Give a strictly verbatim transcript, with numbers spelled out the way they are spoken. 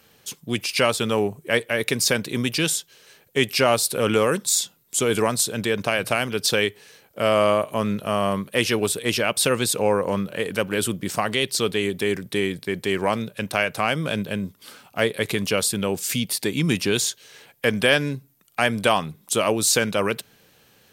which just, you know, I, I can send images. It just uh, learns. So it runs in the entire time. Let's say uh, on um, Azure was Azure App Service, or on A W S would be Fargate. So they they they they, they run entire time, and and I, I can just, you know, feed the images, and then I'm done. So I will send a red.